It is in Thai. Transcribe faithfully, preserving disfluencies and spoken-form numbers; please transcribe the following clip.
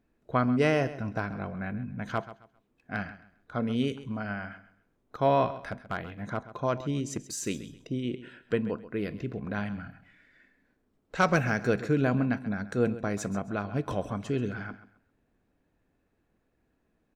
ความแย่ต่างๆเหล่านั้นนะครับอ่าคราวนี้มาข้อถัดไปนะครับข้อที่สิบสี่ที่เป็นบทเรียนที่ผมได้มาถ้าปัญหาเกิดขึ้นแล้วมันหนักหนาเกินไปสำหรับเราให้ขอความช่วยเหลือครับ